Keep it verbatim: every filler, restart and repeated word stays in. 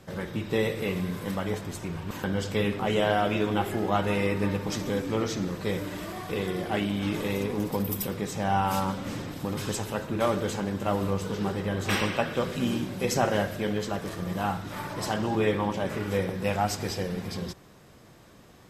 Repite en, en varias piscinas, ¿no? No es que haya habido una fuga de, del depósito de cloro, sino que eh, hay eh, un conducto que se ha, bueno, que se ha fracturado, entonces han entrado los dos materiales en contacto y esa reacción es la que genera esa nube, vamos a decir, de, de gas que se, que se